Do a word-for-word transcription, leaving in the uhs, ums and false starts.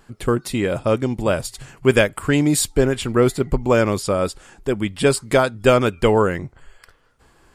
tortilla, hug and blessed, with that creamy spinach and roasted poblano sauce that we just got done adoring.